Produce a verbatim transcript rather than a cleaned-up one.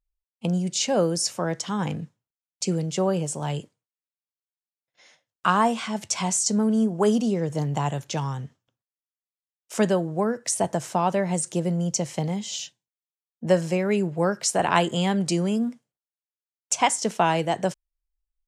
and you chose for a time to enjoy his light. I have testimony weightier than that of John. For the works that the Father has given me to finish, the very works that I am doing, testify that the